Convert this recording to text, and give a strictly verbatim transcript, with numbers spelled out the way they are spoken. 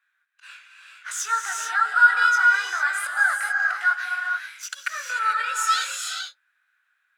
足音でよんごうねじゃないのはすぐ分かったけど、指揮官でも嬉しい。